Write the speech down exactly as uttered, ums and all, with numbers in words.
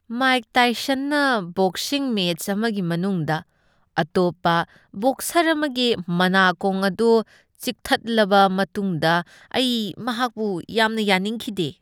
Mike ꯇꯥꯏꯁꯟꯅ boxing match ꯑꯃꯒꯤ ꯃꯅꯨꯡꯗ ꯑꯇꯣꯞꯄ ꯕꯣꯛꯁꯔ ꯑꯃꯒꯤ ꯃꯅꯥꯀꯣꯡ ꯑꯗꯨ ꯆꯤꯛꯊꯠꯂꯕ ꯃꯇꯨꯡꯗ ꯑꯩ ꯃꯍꯥꯛꯄꯨ ꯌꯥꯝꯅ ꯌꯥꯅꯤꯡꯈꯤꯗꯦ ꯫